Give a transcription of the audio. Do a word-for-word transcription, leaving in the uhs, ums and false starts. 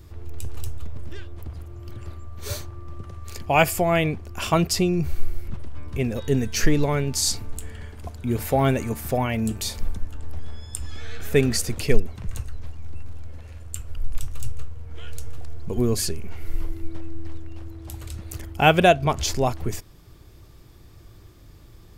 I find hunting in the, in the tree lines, you'll find that you'll find things to kill. But we'll see. I haven't had much luck with